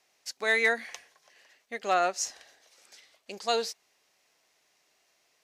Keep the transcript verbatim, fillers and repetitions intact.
Square your, your gloves. Enclose